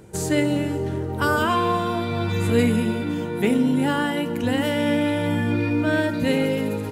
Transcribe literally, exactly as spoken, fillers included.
Se aldrig vil jeg glemme det.